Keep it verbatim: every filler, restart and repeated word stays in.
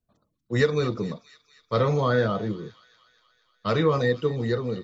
ഉയർന്നു നിൽക്കുന്ന പരമമായ അറിവ് അറിവാണ് ഏറ്റവും ഉയർന്നു നിൽക്കുന്നത്.